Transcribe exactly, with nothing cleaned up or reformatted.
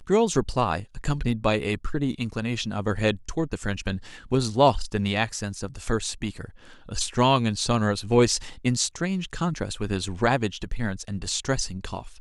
Girl's reply, accompanied by a pretty inclination of her head toward the Frenchman, was lost in the accents of the first speaker, a strong and sonorous voice in strange contrast with his ravaged appearance and distressing cough.